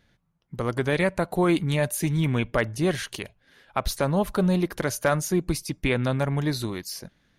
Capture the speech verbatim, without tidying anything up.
Благодаря такой неоценимой поддержке обстановка на электростанции постепенно нормализуется.